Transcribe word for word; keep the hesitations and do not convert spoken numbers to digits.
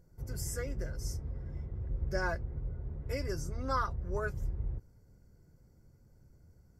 to say this, that it is not worth